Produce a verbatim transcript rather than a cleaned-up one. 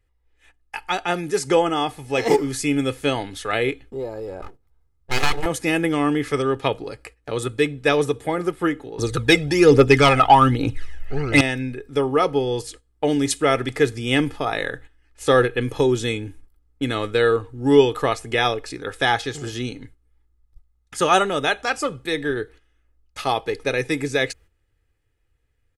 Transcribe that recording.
I, I'm just going off of like what we've seen in the films, right? Yeah, yeah. No standing army for the Republic. That was a big. That was the point of the prequels. It's a big deal that they got an army, mm. and the rebels only sprouted because the Empire started imposing, you know, their rule across the galaxy, their fascist mm. regime. So I don't know. That that's a bigger topic that I think is actually